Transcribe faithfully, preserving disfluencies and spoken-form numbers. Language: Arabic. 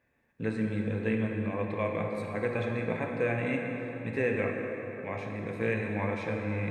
لازم يبقى دايما على اطلاع بأحدث الحاجات عشان يبقى حتى يعني ايه متابع، وعشان يبقى فاهم، وعشان